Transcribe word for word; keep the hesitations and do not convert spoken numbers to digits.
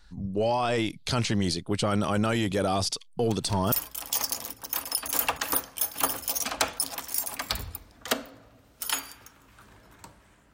why country music, which I, I know you get asked all the time.